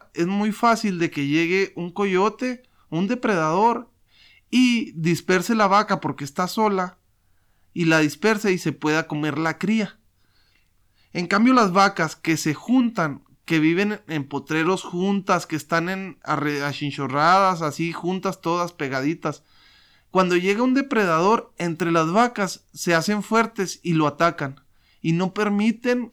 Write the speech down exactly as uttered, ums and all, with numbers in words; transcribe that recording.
es muy fácil de que llegue un coyote, un depredador, y disperse la vaca porque está sola, y la disperse y se pueda comer la cría. En cambio, las vacas que se juntan, que viven en potreros juntas, que están en achinchorradas, así juntas todas pegaditas, cuando llega un depredador, entre las vacas se hacen fuertes y lo atacan, y no permiten